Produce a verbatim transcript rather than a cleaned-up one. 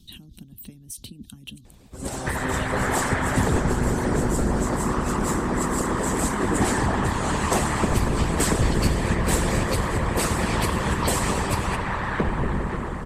Health and a famous teen idol.